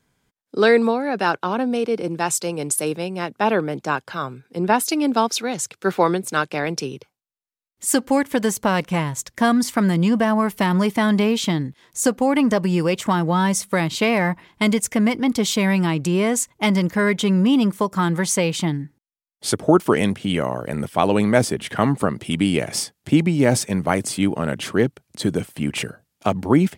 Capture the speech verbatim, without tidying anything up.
Learn more about automated investing and saving at Betterment dot com. Investing involves risk. Performance not guaranteed. Support for this podcast comes from the Neubauer Family Foundation, supporting W H Y Y's Fresh Air and its commitment to sharing ideas and encouraging meaningful conversation. Support for N P R and the following message come from P B S. P B S invites you on a trip to the future. A brief